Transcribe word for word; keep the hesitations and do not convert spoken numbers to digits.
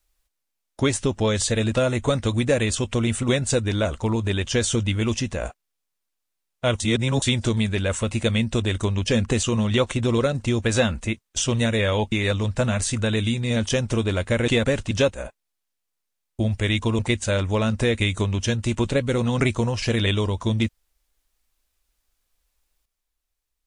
Questo può essere letale quanto guidare sotto l'influenza dell'alcol o dell'eccesso di velocità. Altri sintomi dell'affaticamento del conducente sono gli occhi doloranti o pesanti, sognare a occhi e allontanarsi dalle linee al centro della carreggiata pertigiata. Un pericolo chezza al volante è che i conducenti potrebbero non riconoscere le loro condizioni.